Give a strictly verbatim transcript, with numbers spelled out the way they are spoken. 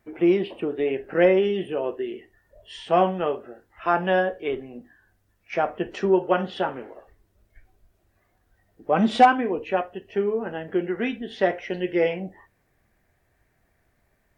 Please to the praise or the song of Hannah in chapter two of First Samuel. First Samuel chapter two, and I'm going to read the section again.